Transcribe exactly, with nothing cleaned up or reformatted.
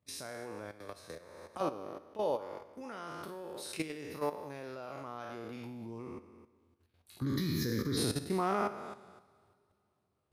Allora, poi un altro scheletro nell'armadio di Google. Notizie di questa settimana: